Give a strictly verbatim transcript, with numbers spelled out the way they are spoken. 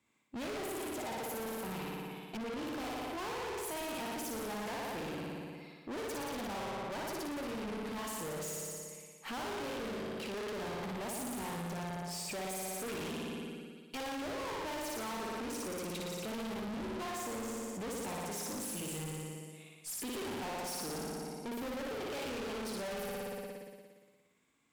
You're listening to episode five, and we've got quite an exciting episode lined up for you. We're talking about what to do when you're in classes, how to make your curriculum and lesson plan done stress-free, and a little advice for all the preschool teachers getting into new classes this back-to-school season. Speaking of back-to-school, if you're looking to get your kids ready